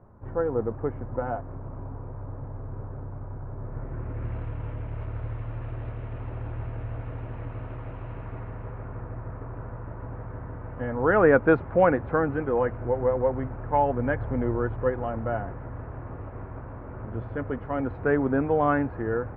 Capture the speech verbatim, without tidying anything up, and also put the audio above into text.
trailer to push it back. And really at this point it turns into like what, what we call the next maneuver, a straight line back. I'm just simply trying to stay within the lines here.